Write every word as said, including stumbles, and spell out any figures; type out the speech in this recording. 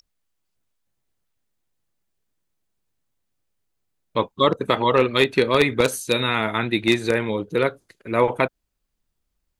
فكرت في حوار الاي تي اي، بس انا عندي جيش زي ما قلت لك. لو خدت